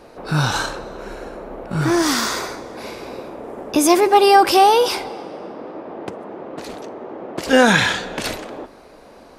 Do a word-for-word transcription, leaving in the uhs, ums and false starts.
Is everybody okay?